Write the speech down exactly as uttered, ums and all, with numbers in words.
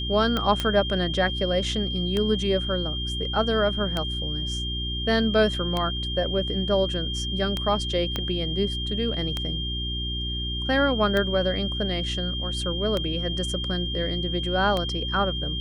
One offered up an ejaculation in eulogy of her looks, the other of her healthfulness. Then both remarked that with indulgence young Crossjay could be induced to do anything. Clara wondered whether inclination or Sir Willoughby had disciplined their individuality out of them,